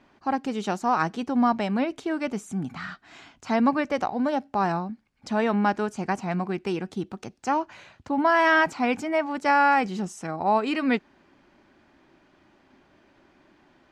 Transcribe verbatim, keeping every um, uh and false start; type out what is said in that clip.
허락해 주셔서 아기 도마뱀을 키우게 됐습니다. 잘 먹을 때 너무 예뻐요. 저희 엄마도 제가 잘 먹을 때 이렇게 이뻤겠죠? 도마야 잘 지내보자 해주셨어요. 어, 이름을